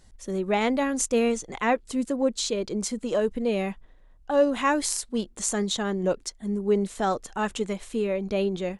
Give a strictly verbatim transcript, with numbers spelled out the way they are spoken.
So they ran downstairs and out through the woodshed into the open air. Oh, how sweet the sunshine looked and the wind felt after their fear and danger.